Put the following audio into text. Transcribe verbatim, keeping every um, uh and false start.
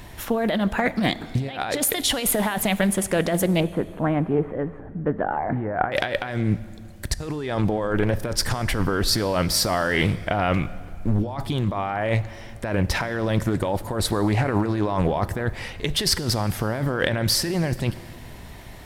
afford an apartment. Yeah, like, just I, the choice of how San Francisco designates its land use is bizarre. Yeah, I, I, I'm totally on board, and if that's controversial, I'm sorry. Um, walking by that entire length of the golf course where we had a really long walk there, it just goes on forever, and I'm sitting there thinking,